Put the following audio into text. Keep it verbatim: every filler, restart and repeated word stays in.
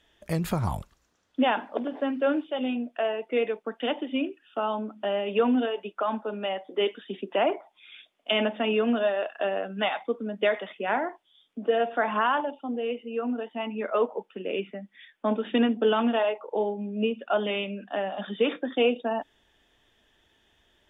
en verhaal. Ja, op de tentoonstelling uh, kun je er portretten zien van uh, jongeren die kampen met depressiviteit. En dat zijn jongeren uh, nou ja, tot en met dertig jaar. De verhalen van deze jongeren zijn hier ook op te lezen. Want we vinden het belangrijk om niet alleen uh, een gezicht te geven